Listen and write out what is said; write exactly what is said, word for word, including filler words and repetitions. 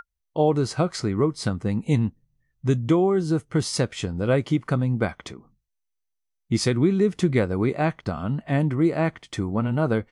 Aldous Huxley wrote something in The Doors of Perception that I keep coming back to. He said we live together, we act on and react to one another